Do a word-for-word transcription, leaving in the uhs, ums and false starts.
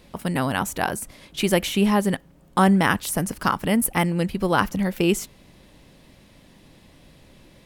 when no one else does. She's like, she has an unmatched sense of confidence. And when people laughed in her face,